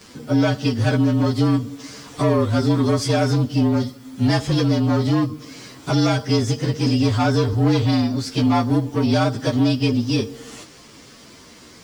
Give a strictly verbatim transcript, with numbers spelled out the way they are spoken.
अल्लाह के घर में मौजूद और हजूर गौसे आज़म की महफिल में मौजूद अल्लाह के जिक्र के लिए हाजिर हुए हैं, उसके महबूब को याद करने के लिए।